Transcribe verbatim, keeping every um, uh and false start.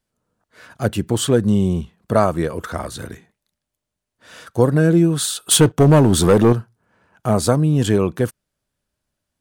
A ti poslední právě odcházeli. Cornelius se pomalu zvedl a zamířil ke